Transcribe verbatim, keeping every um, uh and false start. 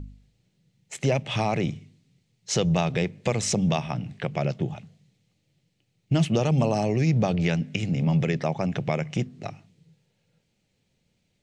setiap hari sebagai persembahan kepada Tuhan. Nah, saudara, melalui bagian ini memberitahukan kepada kita